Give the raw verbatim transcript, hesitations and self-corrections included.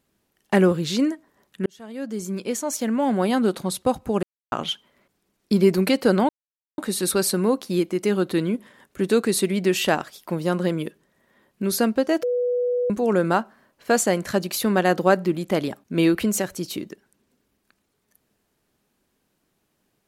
À l'origine, le chariot désigne essentiellement un moyen de transport pour les charges. Il est donc étonnant que ce soit ce mot qui ait été retenu plutôt que celui de char qui conviendrait mieux. Nous sommes peut-être pour le mât face à une traduction maladroite de l'italien, mais aucune certitude.